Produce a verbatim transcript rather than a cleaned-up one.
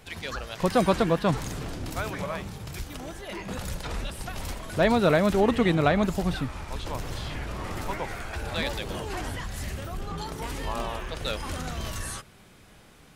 드릴게요 그러면. 거점 거점 거점. 라인 먼저 라인. 라인 먼저 라인 먼저 오른쪽에 있는 라인 먼저 포커싱. 잠시만. 한번. 못하겠어 이거. 아 떴어요.